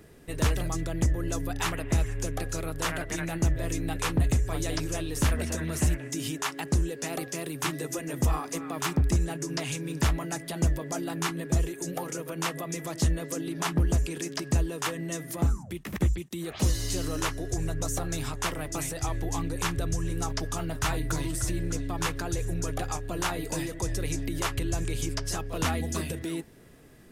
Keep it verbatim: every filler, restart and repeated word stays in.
දැනට මං ගන්න බොල්ලව ඇමඩ පැත්තට කර දැනට පින්නන්න බැරි නම් එන්න එපා යයි රැල්ලේ සරකම සිද්ධි හිත් ඇතුලේ පැරි පැරි විඳවනවා එපා විත්ති නඩු නැහිමින් ගමනක් යනවා බලන් ඉන්න බැරි උන් ඔරවනවා මේ වචන වලින් මං බොල්ලගේ රිදි ගලවනවා පිට පිටිය කොච්චර ලොකු උනත් බසන්නේ හතරයි පස්සේ ආපු අංග ඉඳ මුලින් ආපු කන කයි ගුරු සීන් එපා මේ කලේ උඹට අපලයි ඔය කොච්චර හිටියක් ළඟ හිත් චපලයි මොකද බේත්